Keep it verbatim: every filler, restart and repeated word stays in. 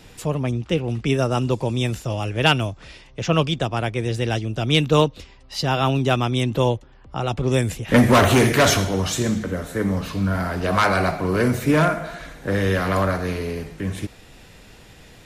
forma interrumpida dando comienzo al verano. Eso no quita para que desde el Ayuntamiento se haga un llamamiento a la prudencia. En cualquier caso, como siempre, hacemos una llamada a la prudencia eh, a la hora de principio.